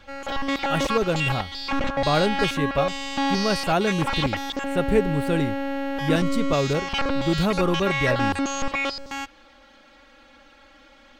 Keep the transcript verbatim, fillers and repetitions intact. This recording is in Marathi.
अश्वगंधा, बाळंतशेपा किंवा सालमिस्त्री, सफेद मुसळी यांची पावडर दुधाबरोबर द्यावी.